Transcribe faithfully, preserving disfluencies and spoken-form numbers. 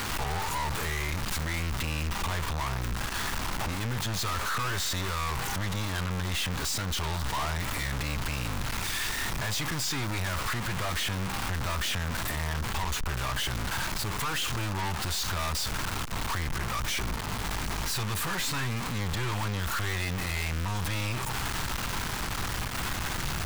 or of a three D pipeline. The images are courtesy of three D Animation Essentials by Andy Bean. As you can see, we have pre-production, production, and post-production. So first we will discuss pre-production. So the first thing you do when you're creating a movie